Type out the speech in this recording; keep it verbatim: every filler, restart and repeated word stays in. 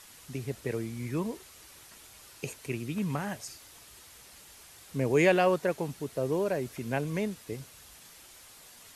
Dije, pero yo escribí más. Me voy a la otra computadora y finalmente